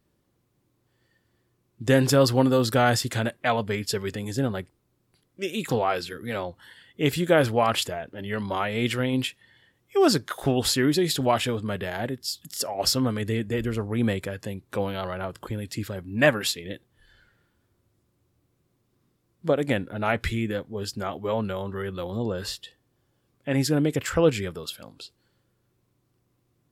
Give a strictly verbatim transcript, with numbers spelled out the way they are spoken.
Denzel's one of those guys, he kind of elevates everything. He's in it like The Equalizer. You know, if you guys watch that and you're my age range, it was a cool series. I used to watch it with my dad. It's it's awesome. I mean, they, they, there's a remake, I think, going on right now with Queen Latifah. I've never seen it. But again, an I P that was not well known, very low on the list. And he's going to make a trilogy of those films.